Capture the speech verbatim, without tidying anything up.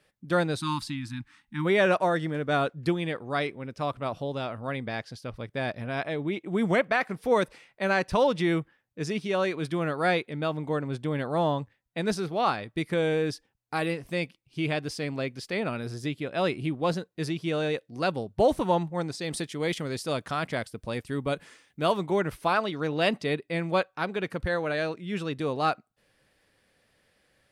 during this offseason, and we had an argument about doing it right when it talked about holdout and running backs and stuff like that. And I, we we went back and forth, and I told you Ezekiel Elliott was doing it right and Melvin Gordon was doing it wrong. And this is why, because I didn't think he had the same leg to stand on as Ezekiel Elliott. He wasn't Ezekiel Elliott level. Both of them were in the same situation where they still had contracts to play through, but Melvin Gordon finally relented. And what I'm going to compare what I usually do a lot